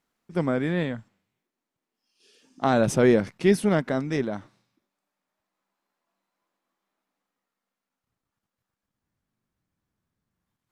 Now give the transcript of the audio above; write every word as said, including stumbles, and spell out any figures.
madrileña. Ah, la sabías. ¿Qué es una candela?